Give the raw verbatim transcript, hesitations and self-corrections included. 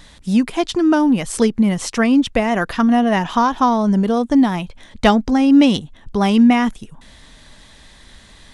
You catch pneumonia sleeping in a strange bed or coming out of that hot hall in the middle of the night, don't blame me, blame Matthew.